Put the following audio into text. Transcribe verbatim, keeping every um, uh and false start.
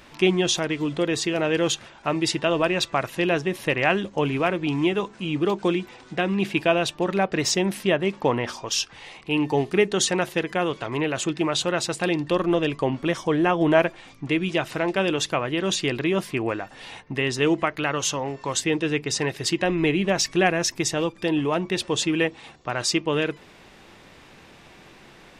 Pequeños agricultores y ganaderos han visitado varias parcelas de cereal, olivar, viñedo y brócoli damnificadas por la presencia de conejos. En concreto, se han acercado también en las últimas horas hasta el entorno del complejo lagunar de Villafranca de los Caballeros y el río Cihuela. Desde U P A, claro, son conscientes de que se necesitan medidas claras que se adopten lo antes posible para así poder